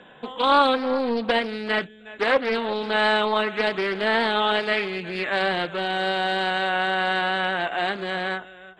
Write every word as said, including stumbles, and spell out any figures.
قالوا بل نتبع ما وجدنا عليه آباءنا